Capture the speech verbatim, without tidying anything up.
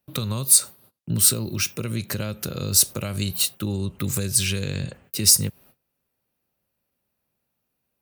túto noc musel už prvýkrát spraviť tú, tú vec, že tesne